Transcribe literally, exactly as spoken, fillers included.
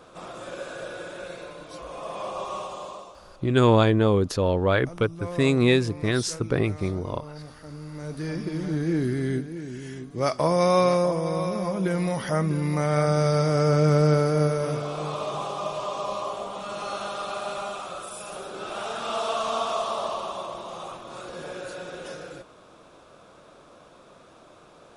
You know, I know it's all right, but the thing is against the banking laws.